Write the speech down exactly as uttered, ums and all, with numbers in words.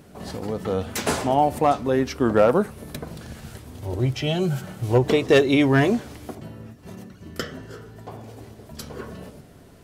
So with a small flat blade screwdriver, we'll reach in, locate that E-ring.